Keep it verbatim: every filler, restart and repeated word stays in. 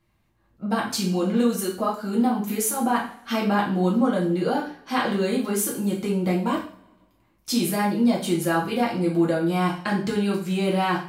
Bạn chỉ muốn lưu giữ quá khứ nằm phía sau bạn hay bạn muốn một lần nữa hạ lưới với sự nhiệt tình đánh bắt? Chỉ ra những nhà truyền giáo vĩ đại người Bồ Đào Nha Antonio Vieira